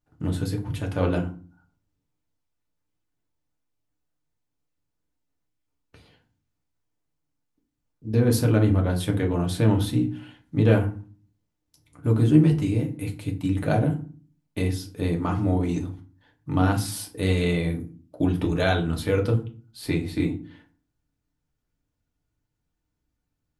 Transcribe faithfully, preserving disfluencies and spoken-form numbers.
No sé si escuchaste hablar. Debe ser la misma canción que conocemos, sí. Mira, lo que yo investigué es que Tilcara es eh, más movido, más eh, cultural, ¿no es cierto? Sí, sí.